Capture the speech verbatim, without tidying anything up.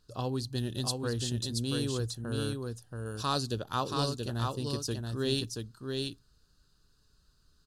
always been an inspiration, been an to, inspiration me with to her me with her positive outlook, positive and outlook, I think it's a great it's a great